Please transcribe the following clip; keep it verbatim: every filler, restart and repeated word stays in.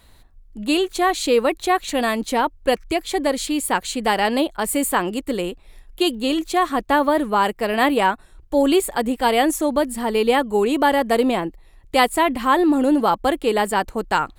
गिलच्या शेवटच्या क्षणांच्या प्रत्यक्षदर्शी साक्षीदाराने असे सांगितले की गिलच्या हातावर वार करणाऱ्या पोलीस अधिकाऱ्यांसोबत झालेल्या गोळीबारादरम्यान त्याचा ढाल म्हणून वापर केला जात होता.